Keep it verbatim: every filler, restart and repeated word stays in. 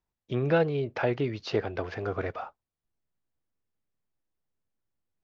인간이 달계 위치에 간다고 생각을 해봐.